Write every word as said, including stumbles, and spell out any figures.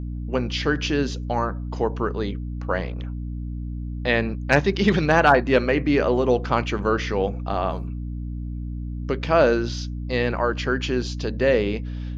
when churches aren't corporately praying. And I think even that idea may be a little controversial, um, because in our churches today,